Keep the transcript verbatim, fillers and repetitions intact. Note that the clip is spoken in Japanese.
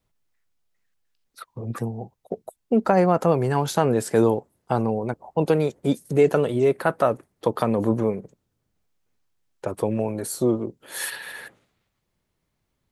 そうでも、こ今回は多分見直したんですけど、あの、なんか本当にいデータの入れ方とかの部分だと思うんです。